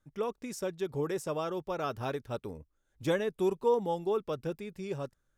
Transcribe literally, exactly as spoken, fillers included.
કેટલોગથી સજ્જ ઘોડેસવારો પર આધારિત હતું, જેણે તુર્કો મોંગોલ પદ્ધતિથી